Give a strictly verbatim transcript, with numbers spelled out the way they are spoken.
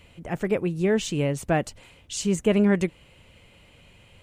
I forget what year she is, but she's getting her degree.